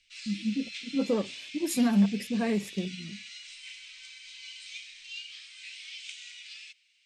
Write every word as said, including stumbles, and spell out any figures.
ちょっと、もしなめんどくさいですけど。